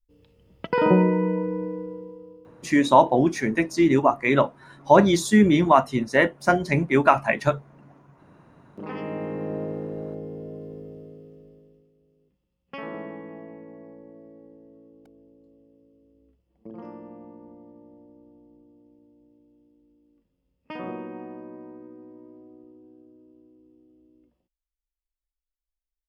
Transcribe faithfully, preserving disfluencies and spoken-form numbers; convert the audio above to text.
處所保存的資料或記錄，可以書面或填寫申請表格提出